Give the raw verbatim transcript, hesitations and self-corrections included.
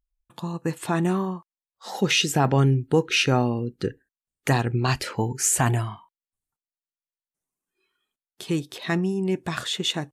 قاب فنا خوش زبان بگشاد در مدح و ثنا. کی کمین بخششت